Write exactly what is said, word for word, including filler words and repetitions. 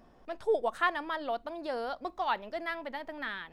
มันถูกกว่าค่าน้ำมันรถตั้งเยอะเมื่อก่อนยังก็นั่งไปได้ตั้งนาน